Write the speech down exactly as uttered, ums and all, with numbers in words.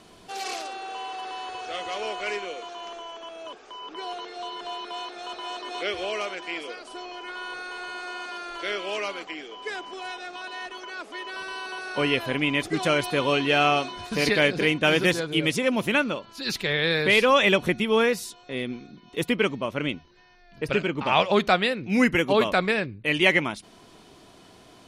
Se acabó, queridos. ¡Qué gol ha metido! ¡Qué gol ha metido! ¡Que puede valer una final! Oye, Fermín, he escuchado este gol ya cerca de treinta veces y me sigue emocionando. Sí, es que es... Pero el objetivo es... Eh, estoy preocupado, Fermín. Estoy Pero, preocupado. Hoy también. Muy preocupado. Hoy también. El día que más.